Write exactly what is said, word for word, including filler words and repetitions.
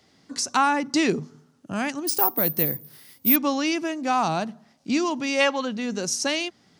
works I do. All right, let me stop right there. You believe in God, you will be able to do the same